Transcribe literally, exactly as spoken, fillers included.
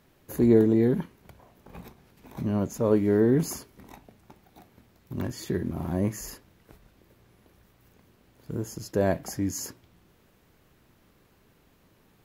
earlier. Now it's all yours. That's sure nice. So this is Daxie's